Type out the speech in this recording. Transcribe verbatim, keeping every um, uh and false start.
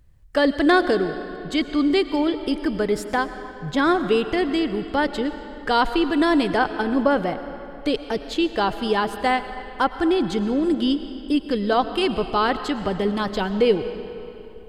कल्पना करो जे तुं'दे कोल इक बरिस्ता जां वेटर दे रूपा च काफी बनाने दा अनुभव ऐ ते अच्छी काफी आस्तै अपने जुनून गी इक लौह्के बपार च बदलना चांह्दे ओ।